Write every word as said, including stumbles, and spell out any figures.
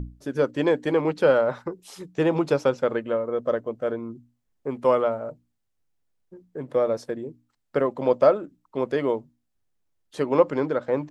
Sí, o sea, tiene, tiene mucha, tiene mucha salsa Rick, la verdad, para contar en, en toda la, en toda la serie. Pero como tal, como te digo, según la opinión de la gente,